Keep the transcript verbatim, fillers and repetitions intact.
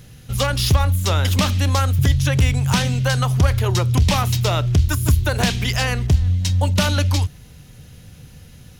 soll ein Schwanz sein. Ich mach dir mal ein Feature gegen einen, der noch wacker rappt, du Bastard. Das ist dein Happy End und alle guten